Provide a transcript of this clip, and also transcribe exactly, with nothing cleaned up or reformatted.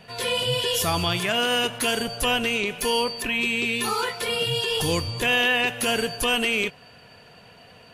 சமய கற்பனை போற்றி, கோட்ட கற்பனை